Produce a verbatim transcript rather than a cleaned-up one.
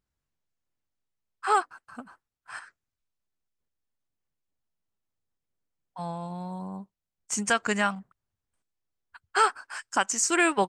어, 진짜 그냥 같이 술을 먹,